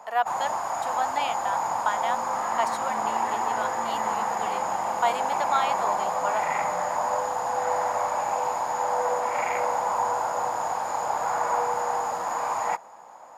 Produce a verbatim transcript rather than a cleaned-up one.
Rubber, ചുവന്ന എണ്ണ, പന, കശുവണ്ടി എന്നിവ ഈ ദ്വീപുകളിൽ പരിമിതമായ തോതിൽ വളർത്തുന്നു.